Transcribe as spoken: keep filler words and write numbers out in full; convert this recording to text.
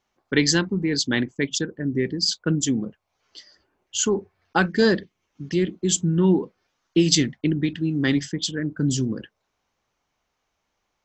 For example, there is manufacturer and there is consumer. So agar there is no agent in between manufacturer and consumer,